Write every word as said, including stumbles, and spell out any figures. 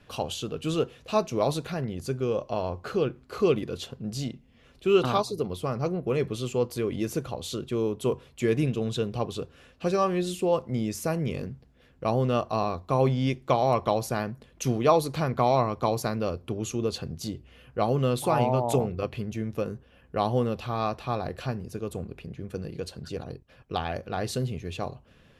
考试的，就是它主要是看你这个呃课课里的成绩，就是它是怎么算？它跟国内不是说只有一次考试就做决定终身，它不是，它相当于是说你三年，然后呢啊、呃、高一、高二、高三，主要是看高二和高三的读书的成绩，然后呢算一个总的平均分。然后呢，他他来看你这个总的平均分的一个成绩来来来申请学校了，